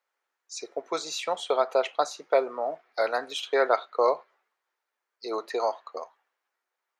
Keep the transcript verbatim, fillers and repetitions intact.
Ses compositions se rattachent principalement à l'industrial hardcore et au terrorcore.